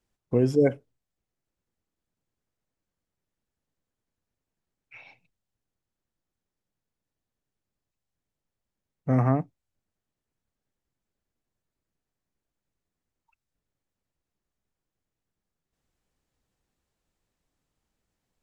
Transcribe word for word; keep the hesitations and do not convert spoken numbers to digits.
Pois é. Aham.